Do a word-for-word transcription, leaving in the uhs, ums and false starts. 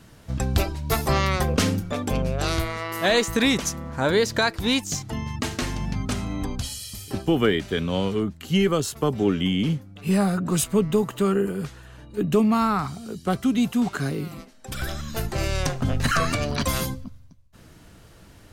Ej, stric, a veš kak vic? Povejte, no, kje vas pa boli? Ja, gospod doktor, doma, pa tudi tukaj.